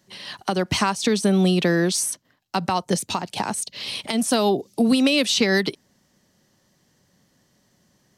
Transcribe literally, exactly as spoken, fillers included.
other pastors and leaders about this podcast. And so we may have shared